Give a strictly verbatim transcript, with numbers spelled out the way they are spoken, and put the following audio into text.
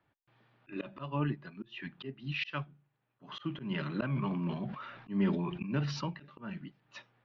La parole est à Monsieur Gaby Charroux, pour soutenir l'amendement numéro neuf cent quatre-vingt-huit.